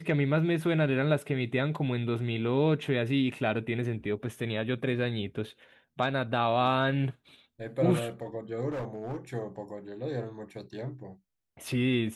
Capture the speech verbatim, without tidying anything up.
que a mí más me suenan eran las que emitían como en dos mil ocho y así, y claro, tiene sentido, pues tenía yo tres añitos. Pana, daban... Eh, pero lo Uf, de Pocoyo duró mucho, Pocoyo lo dieron mucho tiempo. sí,